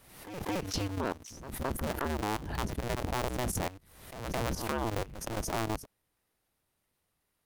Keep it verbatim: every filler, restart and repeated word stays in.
For eighteen months, the Fluffy Animal has been a part of the set. It was founded as its own